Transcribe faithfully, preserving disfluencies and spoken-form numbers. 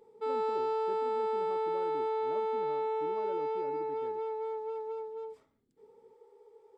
శత్రుఘ్న సిన్హా కుమారుడు లవ్ సిన్హా సినిమాలలోకి అడుగుపెట్టాడు.